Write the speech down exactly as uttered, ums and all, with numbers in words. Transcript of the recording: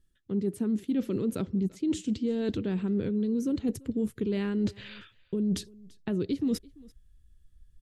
Und jetzt haben viele von uns auch Medizin studiert oder haben irgendeinen Gesundheitsberuf gelernt. Und also ich muss